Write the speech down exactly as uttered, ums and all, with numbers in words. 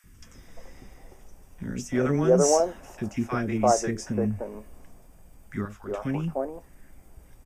There's the other ones, fifty-five eighty-six and B R four twenty.